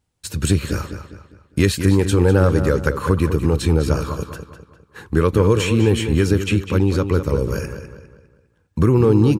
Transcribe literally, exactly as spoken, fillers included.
Z břicha. Jestli něco nenáviděl, tak chodit v noci na záchod. Bylo to horší než jezevčích paní Zapletalové. Bruno nikdy